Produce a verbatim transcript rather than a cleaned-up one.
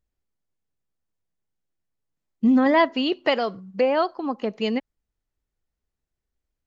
No la vi, pero veo como que tiene